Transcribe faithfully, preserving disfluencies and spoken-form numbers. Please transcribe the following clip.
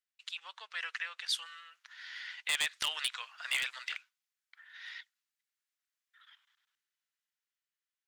equivoco, pero creo que es un evento único a nivel mundial.